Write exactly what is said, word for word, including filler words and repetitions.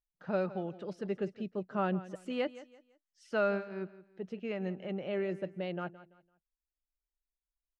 cohort, also because people can't see it. So particularly in, in areas that may not